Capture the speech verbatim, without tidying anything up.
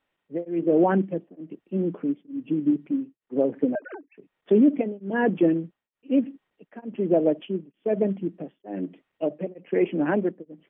there is a one percent increase in G D P growth in a country. So you can imagine if countries have achieved seventy percent of penetration, one hundred percent,